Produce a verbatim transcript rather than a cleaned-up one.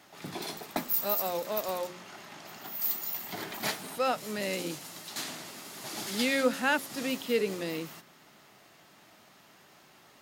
Uh-oh, uh-oh. Fuck me. You have to be kidding me.